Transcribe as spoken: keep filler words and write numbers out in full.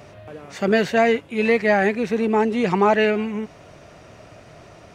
समस्या ये लेके आए हैं कि श्रीमान जी हमारे